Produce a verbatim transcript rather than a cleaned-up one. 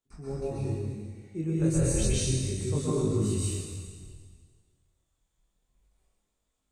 pouvant tuer, et le passage chic sans opposition.